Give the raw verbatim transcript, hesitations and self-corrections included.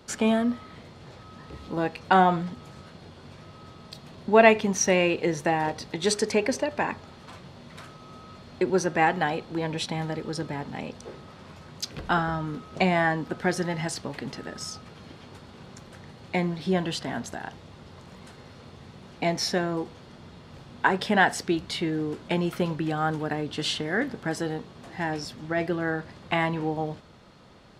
scan. Look, um, what I can say is that, just to take a step back, it was a bad night. We understand that it was a bad night. Um, and the president has spoken to this. And he understands that. And so I cannot speak to anything beyond what I just shared. The president has regular annual